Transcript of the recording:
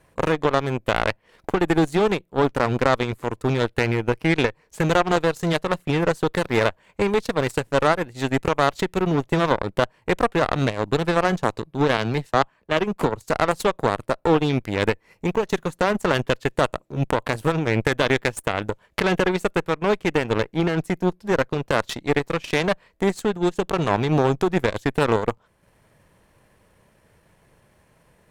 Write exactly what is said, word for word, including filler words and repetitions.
regolamentare. Con le delusioni, oltre a un grave infortunio al tendine d'Achille, sembravano aver segnato la fine della sua carriera, e invece Vanessa Ferrari ha deciso di provarci per un'ultima volta, e proprio a Melbourne aveva lanciato due anni fa la rincorsa alla sua quarta Olimpiade. In quella circostanza l'ha intercettata un po' casualmente Dario Castaldo, che l'ha intervistata per noi chiedendole innanzitutto di raccontarci in retroscena dei suoi due soprannomi molto diversi tra loro.